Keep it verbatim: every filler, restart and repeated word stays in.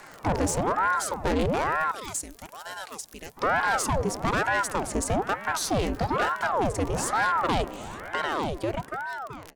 Superior las enfermedades respiratorias han disparado hasta el sesenta por ciento durante el mes de diciembre. Para ello recomienda